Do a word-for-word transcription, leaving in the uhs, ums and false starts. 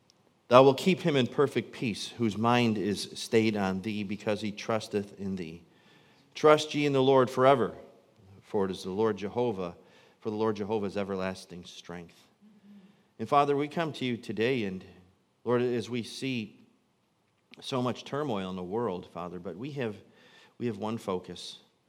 Thou wilt keep him in perfect peace, whose mind is stayed on thee, because he trusteth in thee. Trust ye in the Lord forever, for it is the Lord Jehovah, for the Lord Jehovah is everlasting strength. And Father, we come to you today, and Lord, as we see so much turmoil in the world, Father, but we have we have one focus.